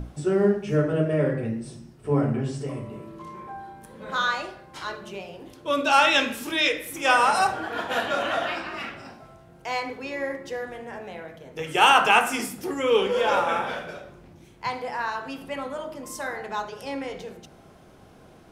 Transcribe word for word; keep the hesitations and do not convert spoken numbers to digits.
Sir, German Americans for understanding. Hi, I'm Jane. And I am Fritz, yeah? And we're German Americans. Yeah, that is true, yeah. And uh, we've been a little concerned about the image of